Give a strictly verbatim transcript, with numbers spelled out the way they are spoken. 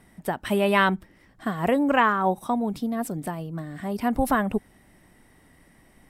จะพยายามหาเรื่องราวข้อมูลที่น่าสนใจมาให้ท่านผู้ฟังทุก